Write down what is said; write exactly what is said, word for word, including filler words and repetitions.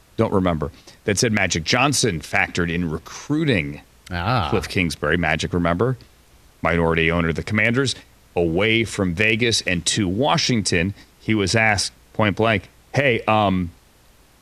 don't remember, that said Magic Johnson factored in recruiting ah. Cliff Kingsbury, Magic, remember, minority owner of the Commanders, away from Vegas and to Washington. He was asked point blank, hey, um,